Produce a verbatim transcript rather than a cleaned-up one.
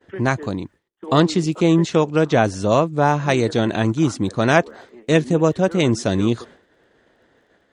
نکنیم. آن چیزی که این شغل را جذاب و هیجان انگیز می کند ارتباطات انسانی